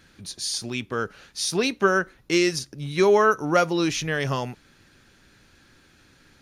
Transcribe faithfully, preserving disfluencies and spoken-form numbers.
Sleeper. Sleeper is your revolutionary home.